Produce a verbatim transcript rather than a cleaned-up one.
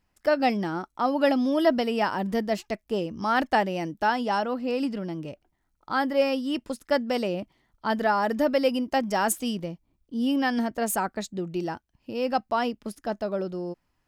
ಪುಸ್ತಕಗಳ್ನ ಅವುಗಳ ಮೂಲ ಬೆಲೆಯ ಅರ್ಧದಷ್ಟಕ್ಕೆ ಮಾರ್ತಾರೆ ಅಂತ ಯಾರೋ ಹೇಳಿದ್ರು ನಂಗೆ. ಆದ್ರೆ ಈ ಪುಸ್ತಕದ್ ಬೆಲೆ ಅದ್ರ ಅರ್ಧ ಬೆಲೆಗಿಂತ ಜಾಸ್ತಿ ಇದೆ. ಈಗ ನನ್ಹತ್ರ ಸಾಕಷ್ಟ್ ದುಡ್ಡಿಲ್ಲ, ಹೇಗಪ್ಪಾ ಈ ಪುಸ್ತಕ ತಗೊಳೋದು?